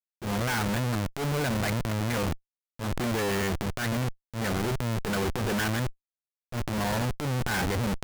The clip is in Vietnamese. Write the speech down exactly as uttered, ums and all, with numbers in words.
nó làm ấy, mà cứ mỗi lần đánh nhiều mà phim về chiến tranh ấy, nhiều cái lúc chiến đấu trên Việt Nam ấy, nó phim tả cái hình